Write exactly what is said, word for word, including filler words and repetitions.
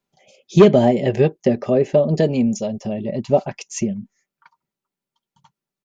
Hierbei erwirbt der Käufer Unternehmensanteile, etwa Aktien.